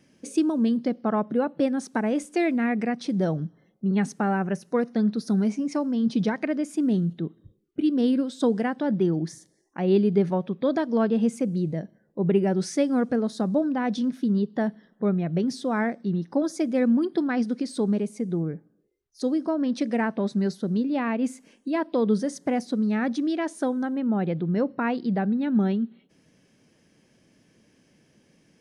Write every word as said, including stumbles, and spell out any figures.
Esse momento é próprio apenas para externar gratidão. Minhas palavras, portanto, são essencialmente de agradecimento. Primeiro, sou grato a Deus. A Ele devoto toda a glória recebida. Obrigado, Senhor, pela sua bondade infinita, por me abençoar e me conceder muito mais do que sou merecedor. Sou igualmente grato aos meus familiares e a todos expresso minha admiração na memória do meu pai e da minha mãe,